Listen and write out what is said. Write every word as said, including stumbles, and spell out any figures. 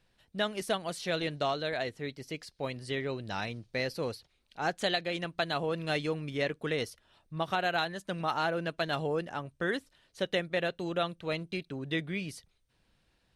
ng isang Australian dollar ay thirty-six point zero nine pesos. At sa lagay ng panahon ngayong Miyerkules, makararanas ng maaraw na panahon ang Perth sa temperaturang twenty-two degrees.